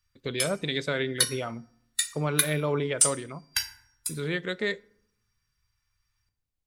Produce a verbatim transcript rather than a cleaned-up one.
actualidad tiene que saber inglés, digamos, como el, el obligatorio, ¿no? Entonces yo creo que